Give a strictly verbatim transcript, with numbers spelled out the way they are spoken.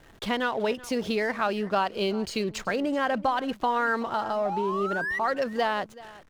Cannot wait to hear how you got into training at a body farm uh, or being even a part of that.